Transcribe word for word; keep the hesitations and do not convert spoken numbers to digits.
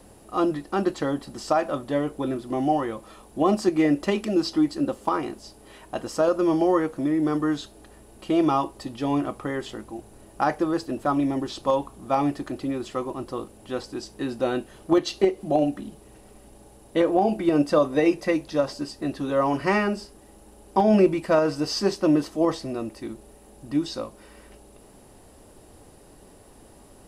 undeterred to the site of Derrick Williams Memorial, once again taking the streets in defiance. At the site of the memorial, community members came out to join a prayer circle. Activists and family members spoke, vowing to continue the struggle until justice is done, which it won't be. It won't be until they take justice into their own hands, only because the system is forcing them to do so.